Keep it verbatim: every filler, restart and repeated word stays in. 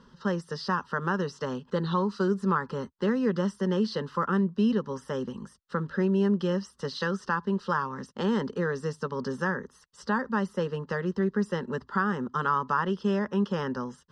place to shop for Mother's Day than Whole Foods Market. They're your destination for unbeatable savings, from premium gifts to show-stopping flowers and irresistible desserts. Start by saving thirty-three percent with Prime on all body care and candles.